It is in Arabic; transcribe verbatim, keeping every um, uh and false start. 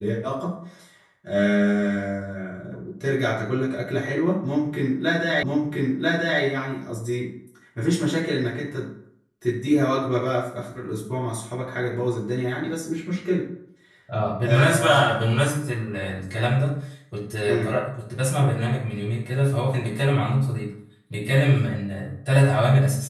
ليها طاقة. آه ترجع تاكل لك اكله حلوه، ممكن لا داعي ممكن لا داعي يعني قصدي مفيش مشاكل انك انت تديها وجبه بقى في اخر الاسبوع مع صحابك، حاجه تبوظ الدنيا يعني، بس مش مشكله. اه بالمناسبة آه بمناسبة ال- الكلام ده، كنت مم. قرأ كنت بسمع برنامج من يومين كده، فهو كان بيتكلم عن النقطة دي. بيتكلم ان ثلاث عوامل